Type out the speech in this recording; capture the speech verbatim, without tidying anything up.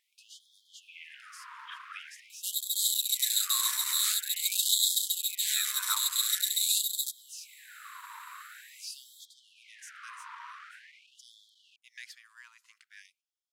It makes me really think about